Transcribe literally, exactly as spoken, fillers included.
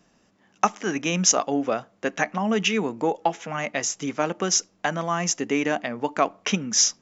After the games are over, the technology will go offline as developers analyse the data and work out kinks